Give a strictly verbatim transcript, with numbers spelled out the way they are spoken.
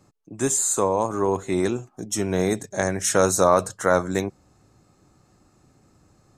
This saw Rohail, Junaid and Shahzad travelling